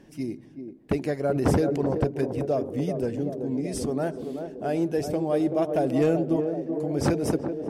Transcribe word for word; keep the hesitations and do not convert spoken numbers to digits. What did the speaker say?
que tem que agradecer por não ter perdido a vida junto com isso, né? Ainda estão aí batalhando, começando a ser